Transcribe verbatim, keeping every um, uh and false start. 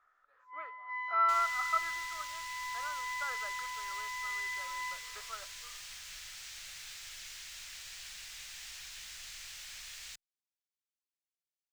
Wait, uh, how does it go again? I know the start is like grips on your waist, front waist, that way, but before that.